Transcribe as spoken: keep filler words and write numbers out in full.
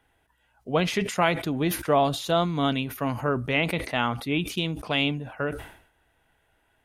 When she tried to withdraw some money from her bank account, the A T M claimed her